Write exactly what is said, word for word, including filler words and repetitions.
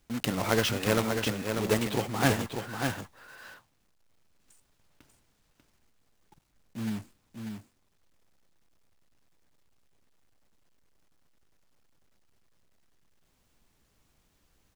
ممكن لو حاجه شغاله ممكن وداني تروح معاها تروح معاها امم امم